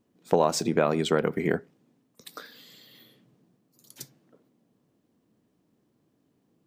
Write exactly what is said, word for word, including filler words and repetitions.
velocity values right over here.